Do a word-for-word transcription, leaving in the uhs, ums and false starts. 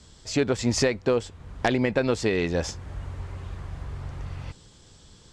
y otros insectos alimentándose de ellas.